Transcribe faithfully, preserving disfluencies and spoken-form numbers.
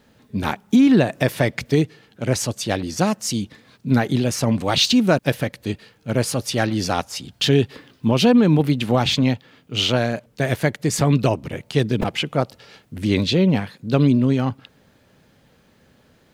Na ile efekty resocjalizacji, na ile są właściwe efekty resocjalizacji? Czy możemy mówić właśnie, że te efekty są dobre, kiedy na przykład w więzieniach dominują